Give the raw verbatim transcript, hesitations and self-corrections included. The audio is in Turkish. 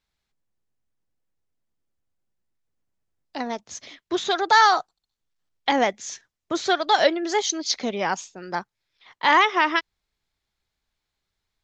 Evet. Bu soruda evet. Bu soruda önümüze şunu çıkarıyor aslında. Eğer herhangi